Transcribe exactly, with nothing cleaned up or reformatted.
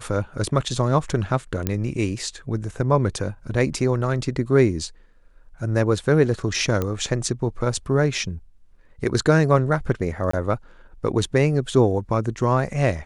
as much as I often have done in the east with the thermometer at eighty or ninety degrees, and there was very little show of sensible perspiration. It was going on rapidly, however, but was being absorbed by the dry air,